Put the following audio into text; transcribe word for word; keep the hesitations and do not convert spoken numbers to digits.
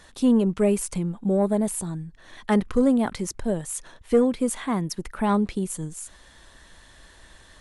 King embraced him more than a son, and pulling out his purse, filled his hands with crown pieces.